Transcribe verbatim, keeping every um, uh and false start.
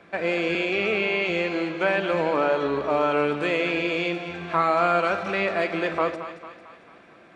البلوى الأرضين حارت لأجل خطر